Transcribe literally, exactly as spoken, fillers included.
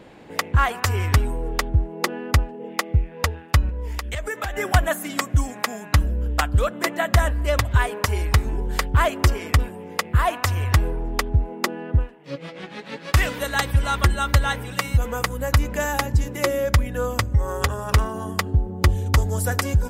I tell you, everybody wanna see you do good, but not better than them. I tell you, I tell you, I tell you. Live the life you love and love the life you live. Mama vunatika chide bwino. Kongo satiku